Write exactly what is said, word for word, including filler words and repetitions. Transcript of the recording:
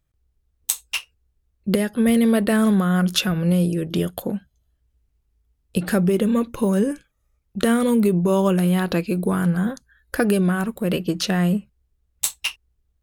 Dek mene ma dano maro camone i odiko i kabedo mapol dano giboko layata ki gwana ka gimato kwede ki cai.